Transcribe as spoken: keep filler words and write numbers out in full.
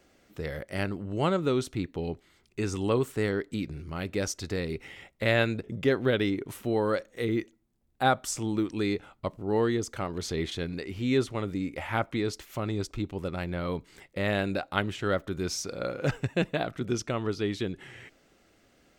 there. And one of those people is Lothair Eaton, my guest today. And get ready for a absolutely uproarious conversation. He is one of the happiest, funniest people that I know. And I'm sure after this, uh, after this conversation,